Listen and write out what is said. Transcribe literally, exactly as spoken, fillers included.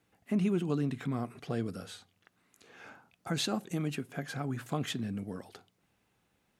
and he was willing to come out and play with us. Our self-image affects how we function in the world.